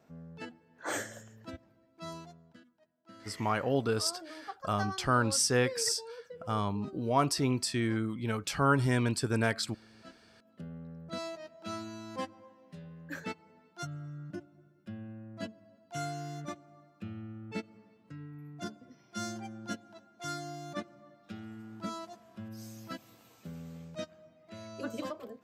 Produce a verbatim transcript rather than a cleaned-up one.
As my oldest um, turned six, um, wanting to, you know, turn him into the next. 이거 뒤집어 떴거든.